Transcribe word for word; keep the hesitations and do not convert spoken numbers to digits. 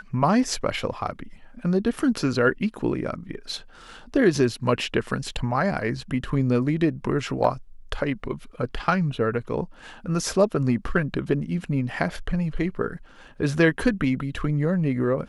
my special hobby, and the differences are equally obvious. There is as much difference to my eyes between the leaded bourgeois type of a Times article and the slovenly print of an evening halfpenny paper as there could be between your Negro